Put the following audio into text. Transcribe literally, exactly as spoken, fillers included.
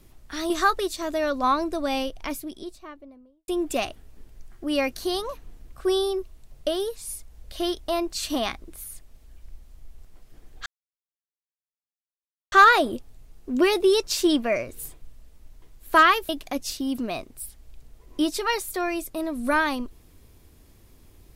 I help each other along the way as we each have an amazing day. We are King, Queen, Ace, Kate, and Chance. Hi, we're the Achievers. Five big achievements. Each of our stories in a rhyme